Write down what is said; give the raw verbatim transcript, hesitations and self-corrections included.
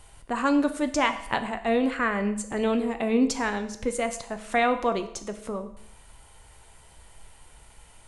The hunger for death at her own hands and on her own terms possessed her frail body to the full.